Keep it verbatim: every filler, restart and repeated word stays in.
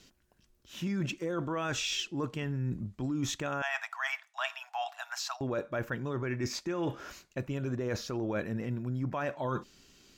huge airbrush looking blue sky, the great lightning bolt, and the silhouette by Frank Miller, but it is still, at the end of the day, a silhouette. And, and when you buy art,